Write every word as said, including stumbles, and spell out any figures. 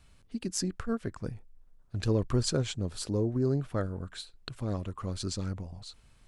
He could see perfectly, until a procession of slow-wheeling fireworks defiled across his eyeballs.